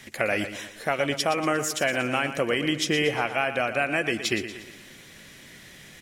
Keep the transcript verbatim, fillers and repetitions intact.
کړی. ښاغلي چالمرز چینل ناین ته ویلي چې هغه ډاډه نه دی چې